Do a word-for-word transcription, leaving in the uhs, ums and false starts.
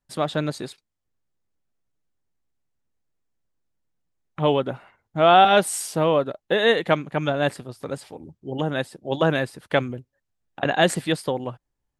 اسمع عشان الناس اسمه. هو ده. بس هو ده. ايه ايه كم كمل. انا اسف يا اسطى، انا اسف والله، والله انا اسف، والله انا اسف، كمل. انا اسف يا اسطى والله.